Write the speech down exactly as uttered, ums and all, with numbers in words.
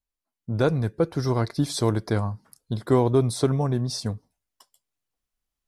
Dan n'est pas toujours actif sur le terrain, il coordonne seulement les missions.